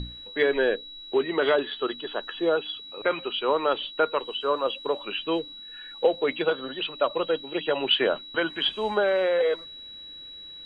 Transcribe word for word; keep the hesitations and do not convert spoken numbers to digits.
η οποία είναι πολύ μεγάλης ιστορικής αξίας, πέμπτος αιώνας, τέταρτος αιώνας π.Χ., όπου εκεί θα δημιουργήσουμε τα πρώτα υποβρύχια μουσεία. Ευελπιστούμε